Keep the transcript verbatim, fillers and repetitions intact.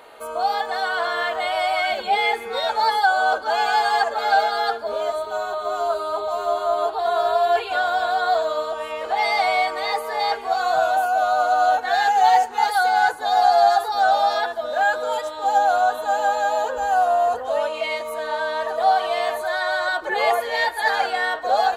Пресвятая Богородиця,